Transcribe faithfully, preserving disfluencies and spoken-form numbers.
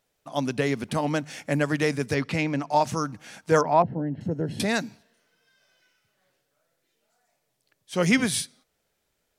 on the Day of Atonement and every day that they came and offered their offerings for their sin. So he was